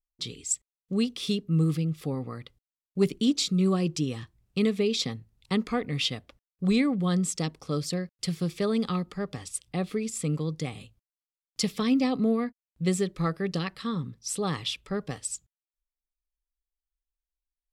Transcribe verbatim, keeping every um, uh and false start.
we keep moving forward. With each new idea, innovation, and partnership, we're one step closer to fulfilling our purpose every single day. To find out more, visit parker dot com slash purpose.